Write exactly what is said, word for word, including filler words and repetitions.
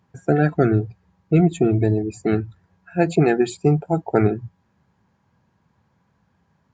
خسته نکنید نمی‌تونین بنویسین هرچی نوشتین پاک کنین